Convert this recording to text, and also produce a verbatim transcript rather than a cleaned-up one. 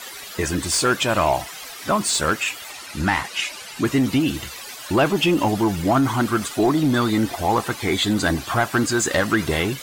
isn't to search at all. Don't search. Match with Indeed. Leveraging over one hundred forty million qualifications and preferences every day,